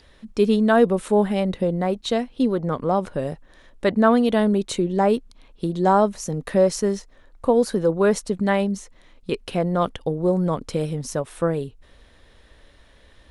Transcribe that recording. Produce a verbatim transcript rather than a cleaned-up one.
Did he know beforehand her nature, he would not love her, but knowing it only too late, he loves and curses, calls her the worst of names, yet cannot or will not tear himself free.